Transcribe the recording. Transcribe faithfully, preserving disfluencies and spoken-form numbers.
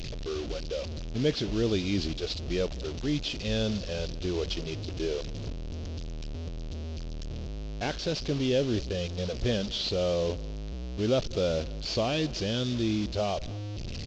through window. It makes it really easy just to be able to reach in and do what you need to do. Access can be everything in a pinch, so we left the sides and the top.